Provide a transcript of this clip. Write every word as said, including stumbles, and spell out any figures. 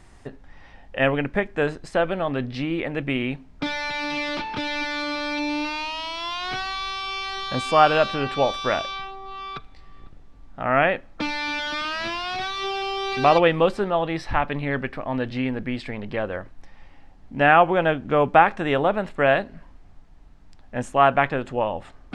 And we're going to pick the seven on the G and the B and slide it up to the twelfth fret. Alright? By the way, most of the melodies happen here between on the G and the B string together. Now we're going to go back to the eleventh fret and slide back to the twelve.